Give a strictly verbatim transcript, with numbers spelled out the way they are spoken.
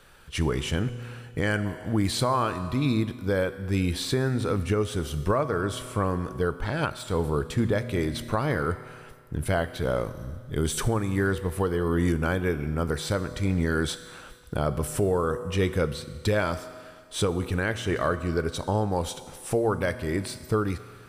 situation. And we saw indeed that the sins of Joseph's brothers from their past over two decades prior, in fact, uh, it was twenty years before they were reunited, another seventeen years uh, before Jacob's death. So we can actually argue that it's almost four decades, thirty